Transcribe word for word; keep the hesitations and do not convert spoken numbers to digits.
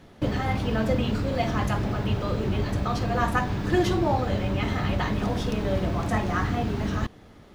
ถึงห้านาทีเราจะดีขึ้นเลยค่ะจากปกติตัวอื่นเนี่ยอาจจะต้องใช้เวลาสักครึ่งชั่วโมงหรืออะไรเงี้ยหายแต่อันนี้โอเคเลยเดี๋ยวหมอจ่ายยาให้ดีนะคะ